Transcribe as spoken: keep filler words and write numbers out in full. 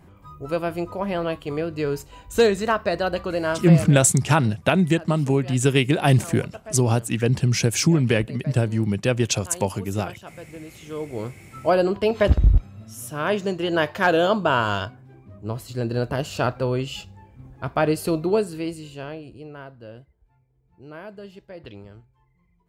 O Uwe vai vir correndo aqui, meu Deus. Impfen lassen kann, dann wird man wohl diese Regel einführen. So hat's Eventim-Chef Schulenberg im Interview mit der Wirtschaftswoche gesagt. Olha, não tem pedra. Sai, Slendrina, caramba! Nossa, Slendrina tá chata hoje. Apareceu duas vezes já e, e nada. Nada de pedrinha.